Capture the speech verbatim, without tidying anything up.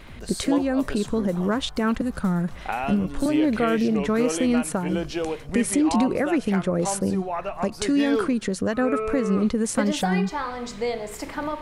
The two young people had rushed down to the car and were pulling their guardian joyously inside. They seemed to do everything joyously, like two young creatures let out of prison into the sunshine. The design challenge then is to come up